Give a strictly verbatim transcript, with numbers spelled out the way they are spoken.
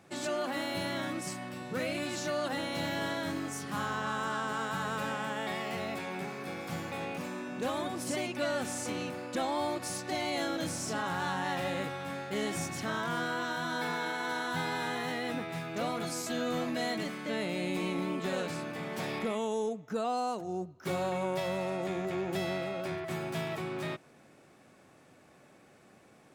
Raise your hands, raise your hands high. Don't take a seat, don't stand aside. It's time. Don't assume anything, just go, go, go.